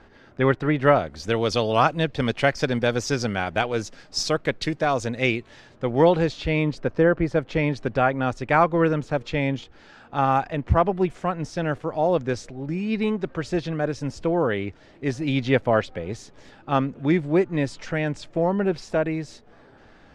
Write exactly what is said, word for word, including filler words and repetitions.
There were three drugs. There was olaratinib, pemetrexed, and bevacizumab. That was circa two thousand eight. The world has changed. The therapies have changed. The diagnostic algorithms have changed. Uh, and probably front and center for all of this, leading the precision medicine story, is the E G F R space. Um, we've witnessed transformative studies